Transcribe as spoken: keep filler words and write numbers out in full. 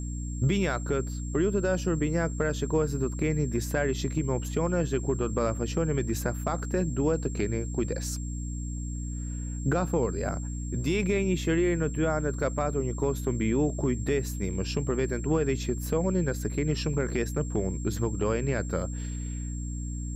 Binjakët. Për ju të dashur binjak, parashikohet se do të keni disa rishikime opsionesh dhe kur do të ballafaqoheni me disa fakte, duhet të keni kujdes. Gafordhja. Djegja e një qeriri në dy anët ka patur një kosto mbi ju, kujdesni më shumë për veten tuaj dhe qetësohuni nëse keni shumë kërkesë në punë, zvogëlojeni atë.